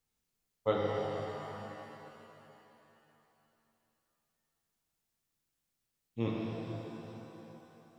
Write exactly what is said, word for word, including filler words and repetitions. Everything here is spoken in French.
Ouais. Hmm.